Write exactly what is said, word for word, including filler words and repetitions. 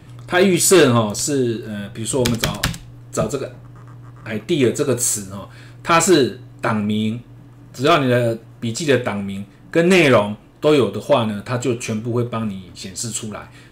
它预设哈是呃，比如说我们找找这个 idea 这个词哈，它是档名，只要你的笔记的档名跟内容都有的话呢，它就全部会帮你显示出来。